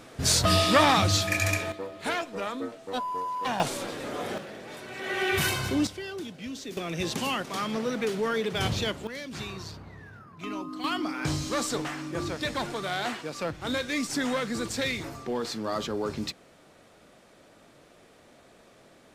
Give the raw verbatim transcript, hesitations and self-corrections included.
Raj, help them off. It was fairly abusive on his part. I'm a little bit worried about Chef Ramsay's, you know, karma. Russell. Yes, sir. Get off of there. Yes, sir. And let these two work as a team. Boris and Raj are working together.